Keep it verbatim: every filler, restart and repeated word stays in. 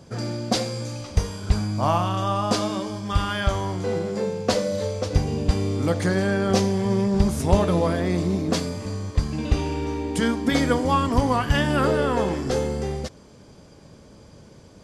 of my own, looking for the way to be the one who I am.